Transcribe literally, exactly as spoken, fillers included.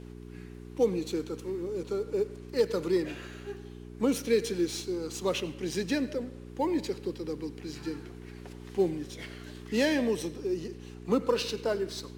Помните этот, это, это время. Мы встретились с вашим президентом. Помните, кто тогда был президентом? Помните. Я ему, мы просчитали все.